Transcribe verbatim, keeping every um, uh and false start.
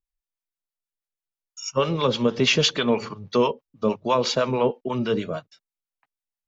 Són les mateixes que en el frontó, del qual sembla un derivat.